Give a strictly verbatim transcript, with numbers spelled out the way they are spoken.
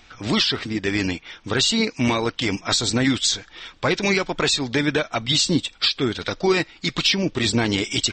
Высших видов вины в России мало кем осознаются. Поэтому я попросил Дэвида объяснить, что это такое и почему признание этих